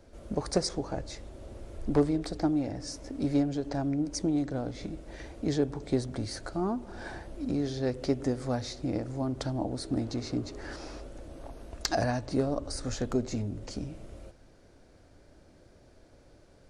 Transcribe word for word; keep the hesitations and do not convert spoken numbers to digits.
bo chcę słuchać, bo wiem, co tam jest i wiem, że tam nic mi nie grozi i że Bóg jest blisko i że kiedy właśnie włączam o ósma dziesięć radio, słyszę godzinki.